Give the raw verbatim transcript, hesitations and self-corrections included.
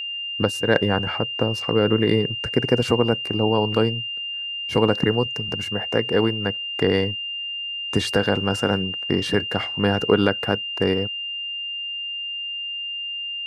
بس لا يعني حتى اصحابي قالوا لي ايه، انت كده كده شغلك اللي هو اونلاين، شغلك ريموت، انت مش محتاج قوي انك آه، تشتغل مثلا في شركة حكومية هتقول لك هات.